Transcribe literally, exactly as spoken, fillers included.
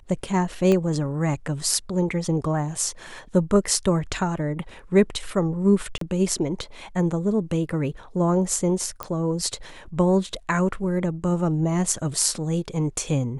The cafe was a wreck of splinters and glass. The bookstore tottered, ripped from roof to basement, and the little bakery, long since closed, bulged outward above a mass of slate and tin.